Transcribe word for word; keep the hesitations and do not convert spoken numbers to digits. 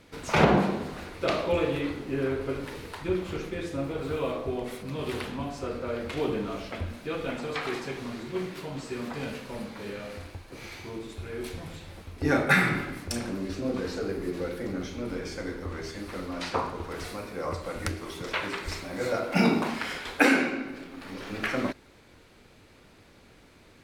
Tā, kolēģi, par divi tūkstoši piecpadsmitā gada lielāko nodokļu maksātāju godināšanu. Jautājums apspriests ekonomikas budžeta komisijā un finanšu komitejā. Lūdzu, Strējus mums. Jā, ekonomikas nodaļas sadarbībā ar finanšu nodaļas sagatavojas informācija apkopojas materiāls par divi tūkstoši piecpadsmitā gadā.